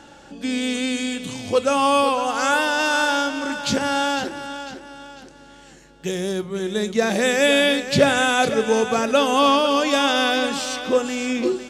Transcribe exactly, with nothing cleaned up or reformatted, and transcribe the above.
دید خدا امر کرد قبلگه کرب و بلایش کنی.